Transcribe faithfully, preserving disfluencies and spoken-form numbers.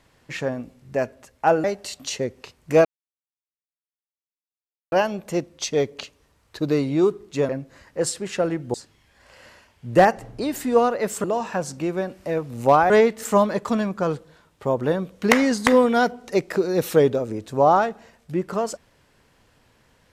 that allied check, guaranteed check to the youth generation, especially boys, that if you are a law has given a wide from economical problem, please do not afraid of it. Why? Because